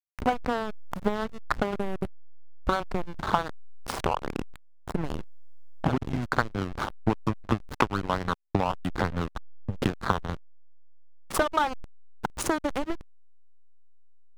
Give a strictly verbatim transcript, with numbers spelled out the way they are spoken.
like a very coded, broken heart story to me. What do you kind of, what the, the storyline or plot you kind of get from it? So, like, so the image